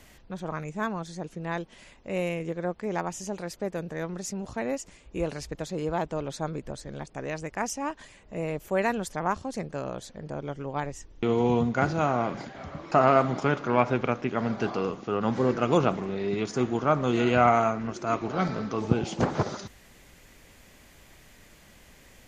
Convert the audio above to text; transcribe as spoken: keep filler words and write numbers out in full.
nos organizamos. O sea, al final eh, yo creo que la base es el respeto entre hombres y mujeres, y el respeto se lleva a todos los ámbitos, en las tareas de casa, eh, fuera, en los trabajos y en todos, en todos los lugares. Yo en casa está la mujer que lo hace prácticamente todo, pero no por otra cosa, porque yo estoy currando y ella no está currando, entonces...